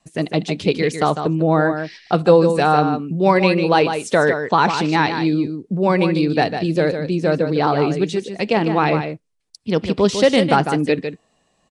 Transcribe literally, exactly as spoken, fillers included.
and educate yourself, the more of those um, warning lights start flashing at you, warning you that these are these are the realities, which is, again, why, you know, people should invest in good